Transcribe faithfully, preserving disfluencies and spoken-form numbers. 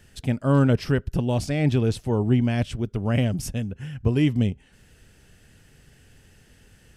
can earn a trip to Los Angeles for a rematch with the Rams. And believe me,